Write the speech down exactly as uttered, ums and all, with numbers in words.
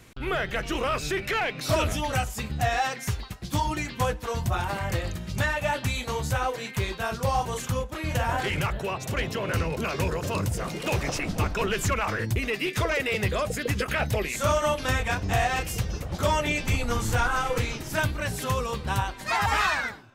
Mega Jurassic X! Con Jurassic X tu li puoi trovare, mega dinosauri che dall'uovo scoprirai. In acqua sprigionano la loro forza, dodici da collezionare, in edicola e nei negozi di giocattoli. Sono Mega X con i dinosauri, sempre solo da...